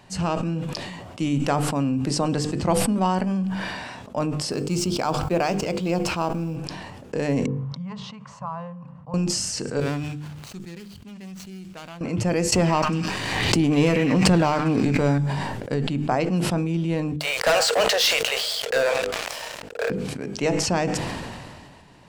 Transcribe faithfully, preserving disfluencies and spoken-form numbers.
haben, die davon besonders betroffen waren und die sich auch bereit erklärt haben, äh, ihr Schicksal uns äh, zu berichten, wenn sie daran Interesse haben. Die näheren Unterlagen über äh, die beiden Familien, die ganz unterschiedlich äh, derzeit